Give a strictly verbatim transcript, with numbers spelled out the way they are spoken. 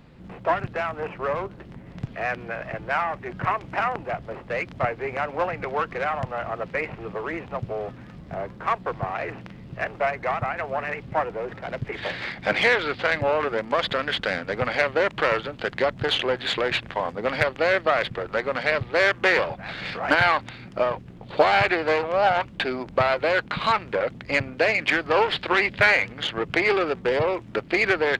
Started down this road, and uh, and now to compound that mistake by being unwilling to work it out on the on the basis of a reasonable uh, compromise. And by God, I don't want any part of those kind of people. And here's the thing, Walter, they must understand. They're going to have their president that got this legislation for them. They're going to have their vice president. They're going to have their bill. That's right. Now, uh, why do they want to, by their conduct, endanger those three things, repeal of the bill, defeat of their